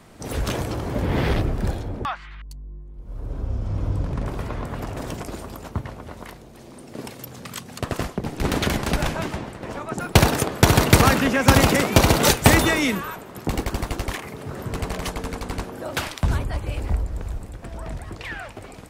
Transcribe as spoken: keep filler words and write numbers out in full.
Feindlicher Sanitäten! Seht ihr ihn?